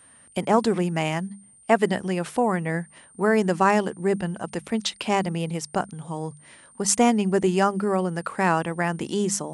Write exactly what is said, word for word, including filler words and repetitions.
An elderly man, evidently a foreigner, wearing the violet ribbon of the French Academy in his buttonhole, was standing with a young girl in the crowd around the easel.